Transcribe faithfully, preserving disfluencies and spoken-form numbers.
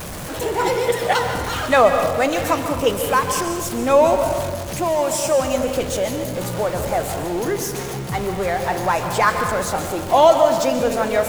No, when you come cooking, flat shoes, no toes showing in the kitchen. It's Board of Health rules. And you wear a white jacket or something. All those jingles on your